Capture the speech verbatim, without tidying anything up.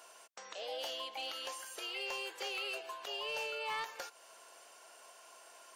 A, B, C, D, E, F.